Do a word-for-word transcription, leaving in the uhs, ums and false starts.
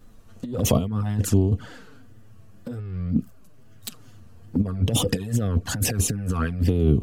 die auf einmal halt so ähm, man doch Elsa-Prinzessin sein will